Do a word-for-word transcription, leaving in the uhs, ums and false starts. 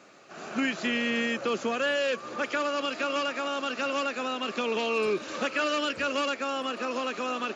Luisito Suárez acaba de marcar el gol, acaba de marcar el gol, acaba de marcar el gol, acaba de marcar el gol, acaba de marcar el gol, acaba de marcar